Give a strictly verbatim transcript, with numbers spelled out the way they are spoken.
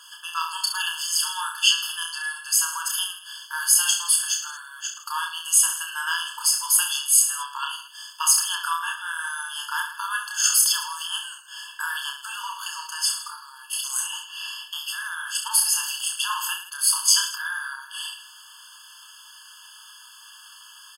Mais par contre, ouais, la vision euh, que chacune a de, de sa poitrine, euh, ça je pense que je peux, je peux quand même aider certaines nanas. Du coup c'est pour ça que j'ai décidé d'en parler. Parce qu'il y a quand même, euh, il y a quand même pas mal de choses qui reviennent. Euh, il y a peu de représentation comme euh, tu disais. Et que euh, je pense que ça fait du bien en fait de sentir que... Euh,